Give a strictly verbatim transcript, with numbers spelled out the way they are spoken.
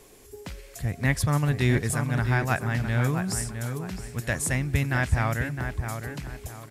Okay, next what I'm going to do is I'm going to highlight my nose with that same Ben Nye powder.